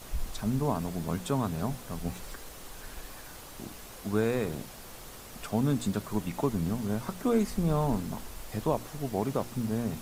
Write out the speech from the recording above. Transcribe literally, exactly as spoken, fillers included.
잠도 안 오고 멀쩡하네요? 라고. 왜, 저는 진짜 그거 믿거든요. 왜 학교에 있으면 막 배도 아프고 머리도 아픈데